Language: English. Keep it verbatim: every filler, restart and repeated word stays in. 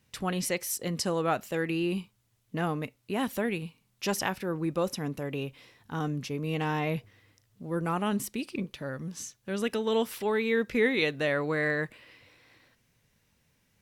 twenty-six until about thirty. No, yeah, thirty. Just after we both turned thirty, um, Jamie and I were not on speaking terms. There was like a little four-year period there where